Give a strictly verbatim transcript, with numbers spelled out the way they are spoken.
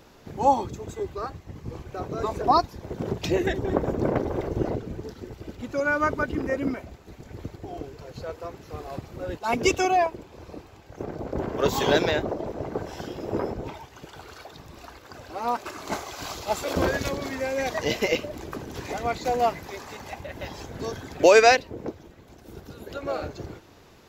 Oh çok soğuk lan. Lan bat. Git oraya bak bakayım derin mi? Oo taşlar tam şu an altında ve lan git oraya. Burası sürlenme ya. Ha. Asıl balina bu birader. Ya maşallah. Boy ver. Tuttu mu?